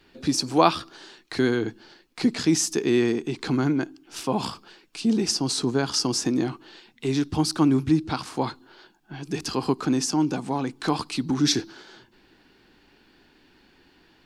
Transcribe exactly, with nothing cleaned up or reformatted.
puisse voir que, que Christ est, est quand même fort, qu'il est son sauveur, son Seigneur. Et je pense qu'on oublie parfois d'être reconnaissant, d'avoir les corps qui bougent.